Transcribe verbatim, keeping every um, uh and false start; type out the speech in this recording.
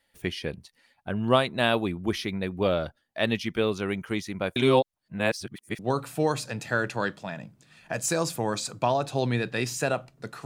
efficient. And right now, we're wishing they were. Energy bills are increasing by workforce and territory planning. At Salesforce, Bala told me that they set up the